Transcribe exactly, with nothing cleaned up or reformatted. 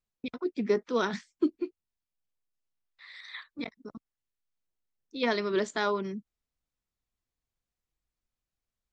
Ya, aku juga tua. Ya, iya lima belas tahun.